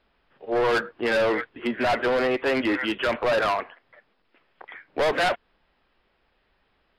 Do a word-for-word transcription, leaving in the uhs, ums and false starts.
or, you know, he's not doing anything, you, you jump right on. Well, that